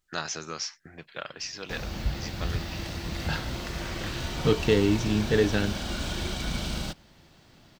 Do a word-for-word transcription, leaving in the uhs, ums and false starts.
No, esas dos, depredadores y soledad, principalmente. Ok, sí, interesante.